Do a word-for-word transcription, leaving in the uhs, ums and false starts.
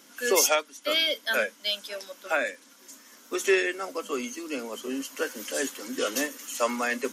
そう早くしたんです。はい、連携を求めて、はい、そしてなおかつイジューレンはそういう人たちに対してみてはねさんまんえんで